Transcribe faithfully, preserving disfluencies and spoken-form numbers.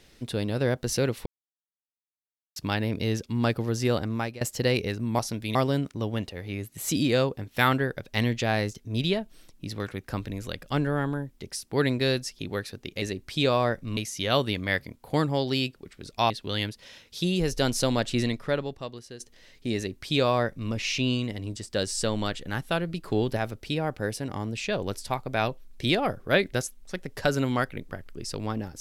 to another episode of My name is Michael Rosile, and my guest today is Marlon Lewinter. He is the C E O and founder of Energized Media. He's worked with companies like Under Armour, Dick's Sporting Goods. He works with the as a P R A C L, the American Cornhole League, which was August Williams. He has done so much. He's an incredible publicist. He is a P R machine, and he just does so much. And I thought it'd be cool to have a P R person on the show. Let's talk about P R, right? That's it's like the cousin of marketing practically, so why not?